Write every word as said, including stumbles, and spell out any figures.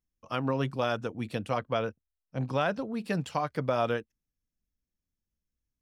I'm really glad that we can talk about it. I'm glad that we can talk about it